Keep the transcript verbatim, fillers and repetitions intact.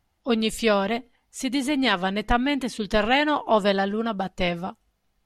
Ogni fiore si disegnava nettamente sul terreno ove la luna batteva.